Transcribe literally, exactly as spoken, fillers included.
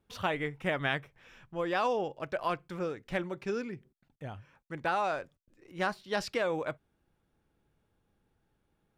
trække, kan jeg mærke. Hvor jeg jo, og, og du ved, kalde mig kedelig. Ja. Men der, jeg, jeg skal jo